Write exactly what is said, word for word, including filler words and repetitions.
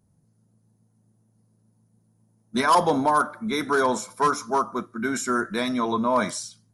The album marked Gabriel's first work with producer Daniel Lanois.